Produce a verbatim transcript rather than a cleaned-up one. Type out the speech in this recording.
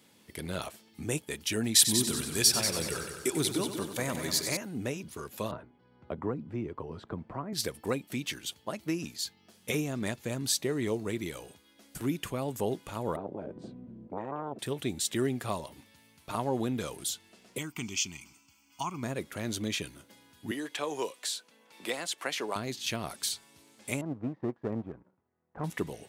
Enough. Make the journey smoother in this Highlander. It was built for families and made for fun. A great vehicle is comprised of great features like these: A M F M stereo radio, three twelve volt power outlets, tilting steering column, power windows, air conditioning, automatic transmission, rear tow hooks, gas pressurized shocks, and V six engine. Comfortable,